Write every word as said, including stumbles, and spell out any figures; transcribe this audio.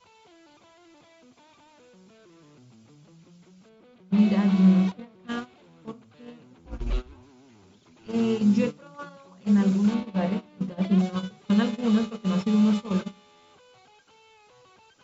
Mira, yo acá porque eh, yo he probado en algunos lugares, no, son algunos porque no ha sido uno solo,